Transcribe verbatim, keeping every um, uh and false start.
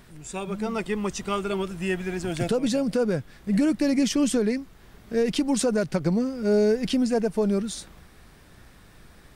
Müsabakanın hakemi maçı kaldıramadı diyebiliriz özel. Tabii canım tabii. Görük'le ilgili şunu söyleyeyim. E, iki Bursa der takımı. E, ikimiz de hedef oynuyoruz.